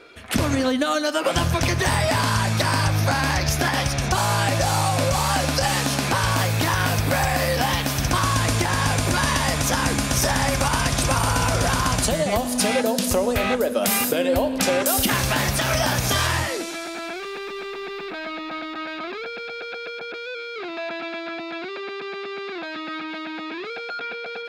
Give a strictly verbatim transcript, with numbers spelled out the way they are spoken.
But really, no, another motherfucking day. I can't fix this. I don't want this. I can't breathe it. I can't bear to see much more. Turn it off, turn it up, throw it in the river. Burn it up, turn it up. Can't bear to the sea.